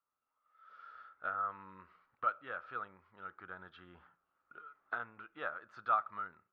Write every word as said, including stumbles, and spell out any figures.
Um, but yeah, feeling, you know, good energy. And yeah, it's a dark moon.